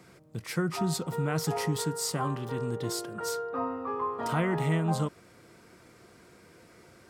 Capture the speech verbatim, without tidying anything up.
The churches of Massachusetts sounded in the distance. Tired hands